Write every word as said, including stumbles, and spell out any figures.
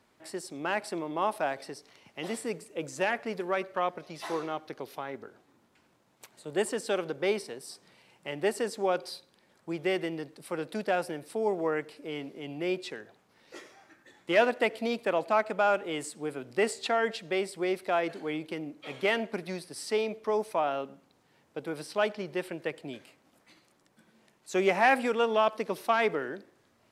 axis, maximum off-axis, and this is ex exactly the right properties for an optical fiber. So this is sort of the basis, and this is what we did in the, for the two thousand four work in, in Nature. The other technique that I'll talk about is with a discharge-based waveguide, where you can, again, produce the same profile, but with a slightly different technique. So you have your little optical fiber,